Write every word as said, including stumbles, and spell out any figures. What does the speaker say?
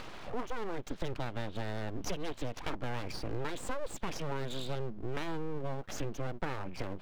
which I like to think of as a significant aberration. My son specialises in man walks into a bar joke.